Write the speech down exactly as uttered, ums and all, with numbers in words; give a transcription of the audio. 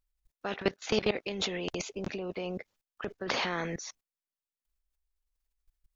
but with severe injuries including crippled hands.